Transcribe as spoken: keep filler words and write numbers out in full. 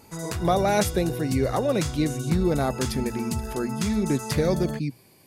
My last thing for you, I want to give you an opportunity for you to tell the people